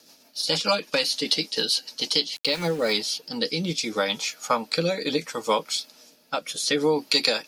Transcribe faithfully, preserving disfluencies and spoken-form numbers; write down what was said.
Satellite-based detectors detect gamma rays in the energy range from kiloelectrovolts up to several giga